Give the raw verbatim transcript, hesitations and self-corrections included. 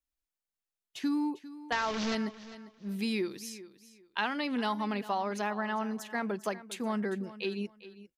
two thousand views. I don't even know how many followers I have right now on Instagram, but it's like two hundred eighty